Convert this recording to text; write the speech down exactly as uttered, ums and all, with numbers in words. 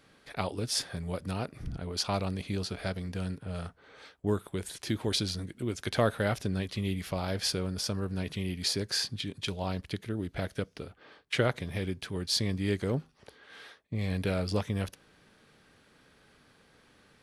outlets and whatnot. I was hot on the heels of having done uh, work with Two Horses and with Guitarcraft in nineteen eighty-five. So in the summer of nineteen eighty-six, J July in particular, we packed up the truck and headed towards San Diego. And uh, I was lucky enough to